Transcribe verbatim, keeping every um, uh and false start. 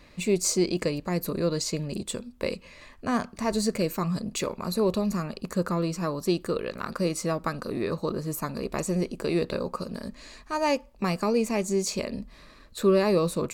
去吃一个礼拜左右的心理准备。那它就是可以放很久嘛，所以我通常一颗高丽菜我自己个人啦可以吃到半个月或者是三个礼拜甚至一个月都有可能。那在买高丽菜之前，除了要有所